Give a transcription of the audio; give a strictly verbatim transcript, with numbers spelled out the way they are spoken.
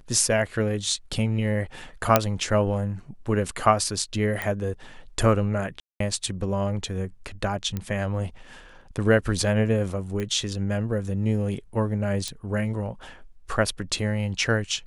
This sacrilege came near causing trouble and would have cost us dear had the totem not chanced to belong to the Kadachin family, the representative of which is a member of the newly organized Wrangell Presbyterian Church.